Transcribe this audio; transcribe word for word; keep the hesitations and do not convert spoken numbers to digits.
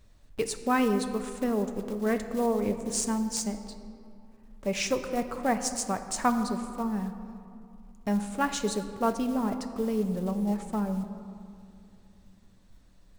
Its waves were filled with the red glory of the sunset. They shook their crests like tongues of fire, and flashes of bloody light gleamed along their foam.